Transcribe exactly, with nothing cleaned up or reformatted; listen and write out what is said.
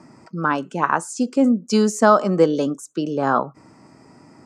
my guests, you can do so in the links below.